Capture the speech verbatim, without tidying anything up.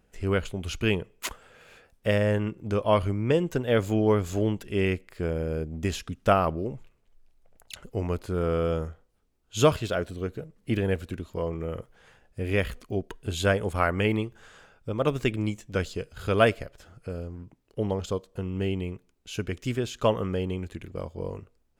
heel erg stond te springen. En de argumenten ervoor vond ik uh, discutabel. Om het uh, zachtjes uit te drukken. Iedereen heeft natuurlijk gewoon uh, recht op zijn of haar mening. Uh, maar dat betekent niet dat je gelijk hebt. Uh, ondanks dat een mening subjectief is, kan een mening natuurlijk wel gewoon